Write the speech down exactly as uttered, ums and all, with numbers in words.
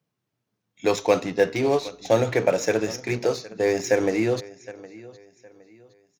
Los cuantitativos son los que para ser descritos deben ser medidos